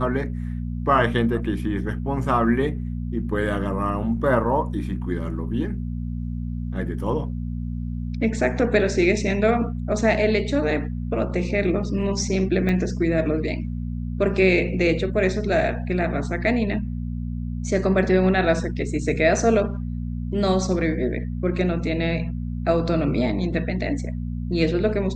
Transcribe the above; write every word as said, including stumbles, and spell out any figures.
pero hay gente que sí es responsable y puede agarrar a un perro y sí cuidarlo bien. Hay de todo. Exacto, pero sigue siendo, o sea, el hecho de protegerlos no simplemente es cuidarlos bien, porque de hecho por eso es la, que la raza canina se ha convertido en una raza que si se queda solo, no sobrevive, porque no tiene autonomía ni independencia. Y eso es lo que hemos